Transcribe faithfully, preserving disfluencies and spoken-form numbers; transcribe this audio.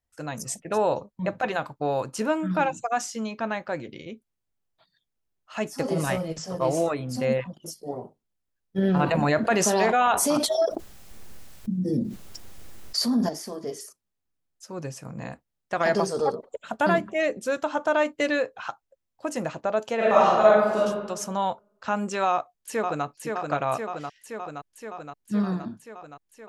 少ないんですけど、やっぱりなんかこう自分から探しに行かない限り入ってこない人が多いんで、うん、あでもやっぱりそれが成長、うん、そうだそうです。そうですよね。だからやっぱ働いて、うん、ずっと働いてる個人で働ければ働くほどきっとその感じは強くなって強くな強くな強くな強くな強くな強くな強くな強くな